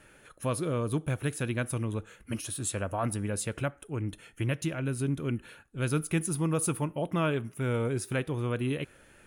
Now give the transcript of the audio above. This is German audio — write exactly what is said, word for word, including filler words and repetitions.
quasi äh, so perplex ja die ganze Zeit nur so, Mensch, das ist ja der Wahnsinn, wie das hier klappt und wie nett die alle sind und, weil sonst kennst du es, wenn du von Ordner, äh, ist vielleicht auch so, weil die